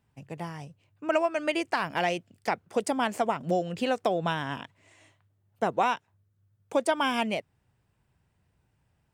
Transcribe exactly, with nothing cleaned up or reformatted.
ไหนก็ได้มันแล้วว่ามันไม่ได้ต่างอะไรกับพจมานสว่างวงที่เราโตมาแบบว่าพจมานเนี่ย